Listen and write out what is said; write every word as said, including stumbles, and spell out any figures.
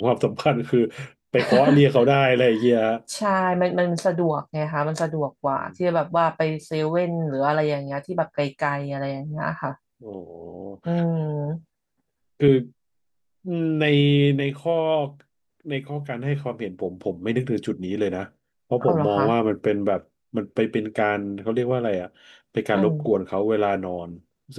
ความสำคัญคือไปเคาะเรียกเขาได้อะไรอย่างเงี้ยใช่มันมันสะดวกไงคะมันสะดวกกว่าที่แบบว่าไปเซเว่นหรืออะไรอย่างเงี้ยที่แบบไกลๆอะไรอย่างเงี้ยค่ะโอ้อืมคือในในข้อในข้อการให้ความเห็นผมผมไม่นึกถึงจุดนี้เลยนะเพราะผมเอาเหรอคะมองว่ามันเป็นแบบมันไปเป็นการเขาเรียกว่าอะไรอ่ะเป็นการรบกวนอืมเขาเวลานอน